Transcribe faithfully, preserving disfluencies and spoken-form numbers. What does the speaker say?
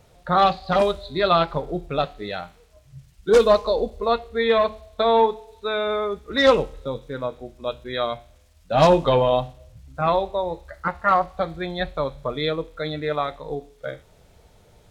Kā sauc lielāko upi Latvijā? Lielākā upi Latvijā sauc, uh, Lielupi sauc lielāko upi Latvijā. Daugavā. Daugava, kā tad viņi sauc pa Lielupi, ka viņa lielāka upe?